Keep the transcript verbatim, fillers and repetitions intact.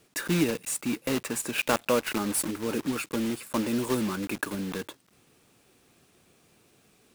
Trier ist die älteste Stadt Deutschlands und wurde ursprünglich von den Römern gegründet.